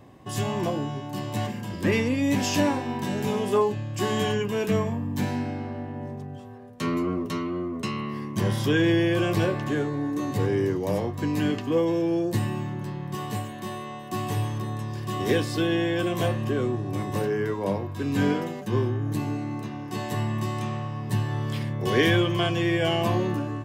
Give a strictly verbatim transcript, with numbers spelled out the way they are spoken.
Some more made to shine those oak trees windows. I said I met Joe and they walking the floor. Yes, said I met Joe and they walking the floor. Well, my neon